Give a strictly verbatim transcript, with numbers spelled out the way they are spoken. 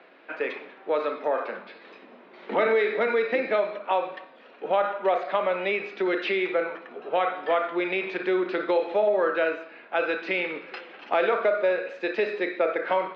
was important. When we when we think of, of what Roscommon needs to achieve and what what we need to do to go forward as as a team, I look at the statistic that the county